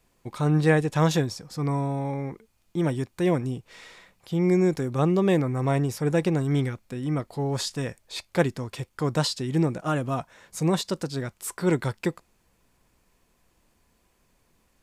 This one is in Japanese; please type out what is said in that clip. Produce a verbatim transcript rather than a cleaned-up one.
を感じられて楽しいんですよ。その今言ったようにキングヌーというバンド名の名前にそれだけの意味があって、今こうしてしっかりと結果を出しているのであれば、その人たちが作る楽曲